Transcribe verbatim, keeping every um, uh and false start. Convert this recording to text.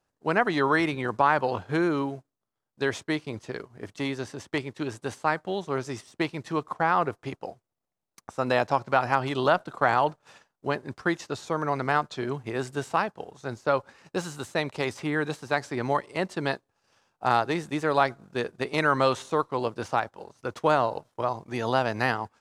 whenever you're reading your Bible, who they're speaking to. If Jesus is speaking to his disciples, or is he speaking to a crowd of people? Sunday I talked about how he left the crowd, went and preached the Sermon on the Mount to his disciples. And so this is the same case here. This is actually a more intimate, uh, these, these are like the, the innermost circle of disciples, the twelve, well, the eleven now.